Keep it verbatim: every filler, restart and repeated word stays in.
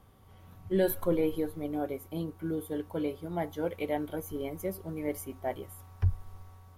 Los colegios menores e incluso el Colegio Mayor eran residencias universitarias.